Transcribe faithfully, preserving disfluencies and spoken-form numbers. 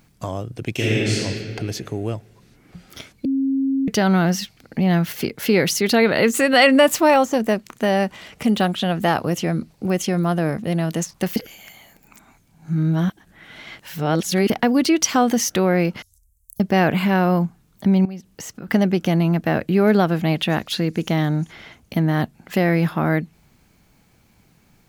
are the beginning of political will. Donno is, you know, fierce. You're talking about, it's, and that's why also the the conjunction of that with your with your mother. You know, this the. Would you tell the story about how? I mean, we spoke in the beginning about your love of nature actually began in that very hard